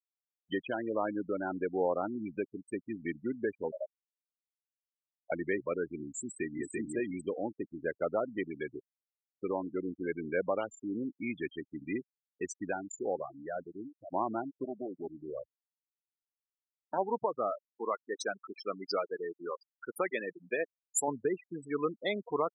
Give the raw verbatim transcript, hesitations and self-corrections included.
Geçen yıl aynı dönemde bu oran yüzde kırk sekiz virgül beş olarak. Ali Bey Barajı'nın su seviyesi ise yüzde on sekize kadar geriledi. Drone görüntülerinde baraj suyunun iyice çekildiği, eskiden su olan yerlerin tamamen kuruduğu görülüyor. Avrupa'da kurak geçen kışla mücadele ediyor. Kıta genelinde son beş yüz yılın en kurak